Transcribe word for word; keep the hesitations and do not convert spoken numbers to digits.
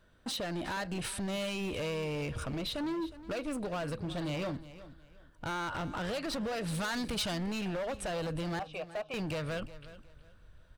שאני עד לפני אה, חמש שנים לא הייתי סגורה על זה כמו שאני היום. הרגע שבו הבנתי שאני לא רוצה ילדים היה שיצאתי עם גבר,